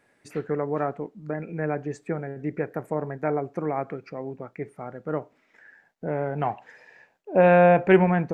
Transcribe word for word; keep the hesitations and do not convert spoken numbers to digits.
visto che ho lavorato ben- nella gestione di piattaforme dall'altro lato e ci ho avuto a che fare, però eh, no. Eh, per il momento